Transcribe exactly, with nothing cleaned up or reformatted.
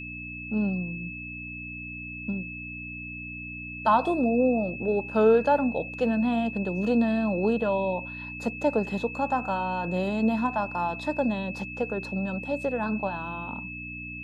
음. 음. 나도 뭐, 뭐, 별다른 거 없기는 해. 근데 우리는 오히려 재택을 계속 하다가, 내내 하다가, 최근에 재택을 전면 폐지를 한 거야.